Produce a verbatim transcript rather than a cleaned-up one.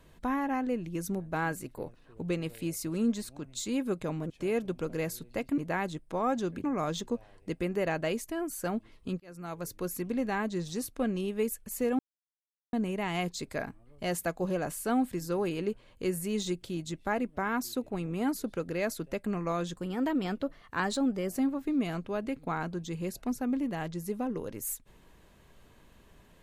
paralelismo básico. O benefício indiscutível que ao manter do progresso tecnologia pode o biológico dependerá da extensão em que as novas possibilidades disponíveis serão de maneira ética. Esta correlação, frisou ele, exige que, de par e passo com o imenso progresso tecnológico em andamento, haja um desenvolvimento adequado de responsabilidades e valores.